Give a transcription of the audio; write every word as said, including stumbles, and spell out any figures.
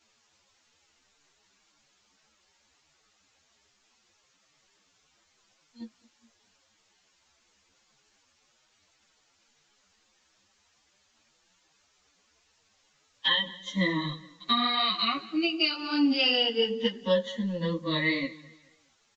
আচ্ছা, আপনি কেমন জায়গা যেতে পছন্দ করেন?